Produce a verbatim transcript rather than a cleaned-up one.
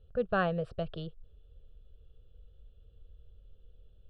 Goodbye, Miss Becky.